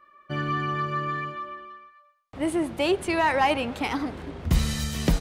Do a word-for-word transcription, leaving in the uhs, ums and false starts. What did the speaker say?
This is day two at writing camp.